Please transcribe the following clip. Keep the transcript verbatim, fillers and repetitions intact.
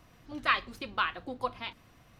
มึงจ่ายกูสิบบาทแล้วกูกดแฮะ